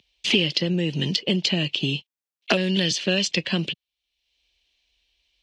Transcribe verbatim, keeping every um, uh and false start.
Theatre movement in Turkey. Owners first accomplished